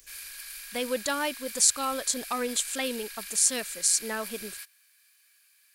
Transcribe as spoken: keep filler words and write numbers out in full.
They were dyed with the scarlet and orange flaming of the surface, now hidden.